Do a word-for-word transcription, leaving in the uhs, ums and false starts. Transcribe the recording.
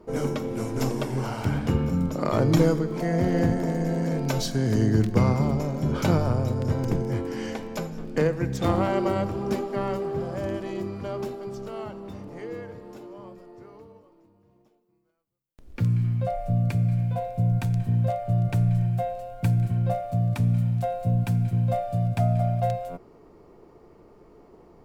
No, no, no, I, I never can say goodbye. Every time I think I've had enough and start heading for the door.